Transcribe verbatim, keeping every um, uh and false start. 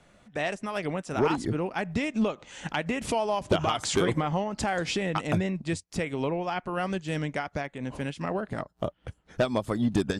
bad. It's not like I went to the what hospital. I did look. I did fall off the, the box, hospital. scrape my whole entire shin, and then just take a little lap around the gym and got back in and finished my workout. Uh, that motherfucker, you did that